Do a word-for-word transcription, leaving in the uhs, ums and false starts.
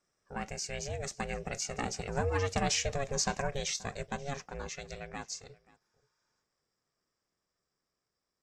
В этой связи, господин председатель, вы можете рассчитывать на сотрудничество и поддержку нашей делегации.